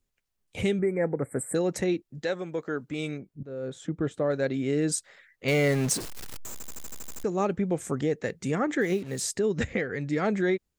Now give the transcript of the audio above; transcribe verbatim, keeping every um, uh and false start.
him being able to facilitate, Devin Booker being the superstar that he is, and a lot of people forget that DeAndre Ayton is still there, and DeAndre Ayton